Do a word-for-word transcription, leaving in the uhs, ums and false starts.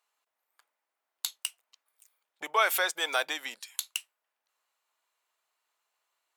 The boy first name na David.